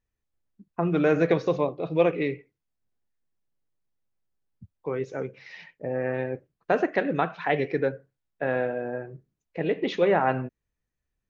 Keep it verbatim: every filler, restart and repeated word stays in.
الحمد لله. ازيك يا مصطفى؟ انت اخبارك ايه؟ كويس قوي. آه كنت عايز اتكلم معاك في حاجه كده. آه كلمني شويه